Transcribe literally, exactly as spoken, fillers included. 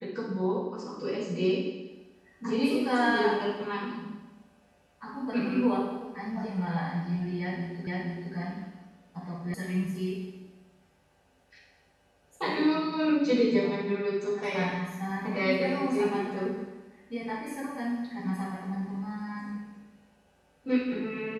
di Kebo pas waktu S D. Aku Jadi suka, itu benar-benar pernah. aku nggak Mm-mm. kebo, aku anu cuma anjing lihat gitu kan, gitu kan, atau sering sih Aduh, jadi zaman dulu tuh kayak masa-masa. Tapi ada-ada seru aja sama gitu. ya tapi seru kan karena sama teman-teman. Mm-mm.